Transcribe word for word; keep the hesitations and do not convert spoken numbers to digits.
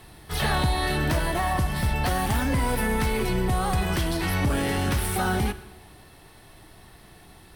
Trying, but I, but I never really know just where to find.